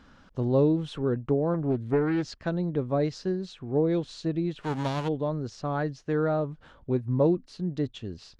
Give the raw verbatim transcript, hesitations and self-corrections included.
The loaves were adorned with various cunning devices. Royal cities were modeled on the sides thereof, with moats and ditches.